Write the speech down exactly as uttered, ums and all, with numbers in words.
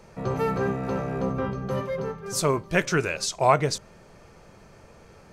So picture this, August